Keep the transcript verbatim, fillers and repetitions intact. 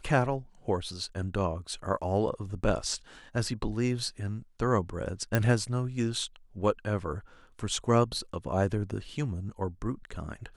Cattle, horses, and dogs are all of the best, as he believes in thoroughbreds and has no use whatever for scrubs of either the human or brute kind.